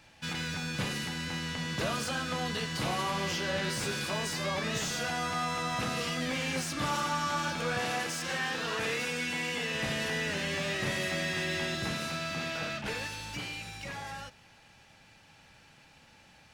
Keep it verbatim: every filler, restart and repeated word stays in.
Dans un monde étrange, elle se transforme et change. Miss Margaret Stanley.